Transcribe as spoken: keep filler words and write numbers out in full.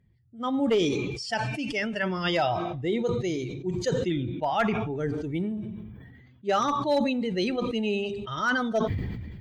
നമ്മുടെ ശക്തി കേന്ദ്രമായ ദൈവത്തെ ഉച്ചത്തിൽ പാടി പുകഴ്ത്തുവിൻ. യാക്കോബിന്റെ ദൈവത്തിന് ആനന്ദ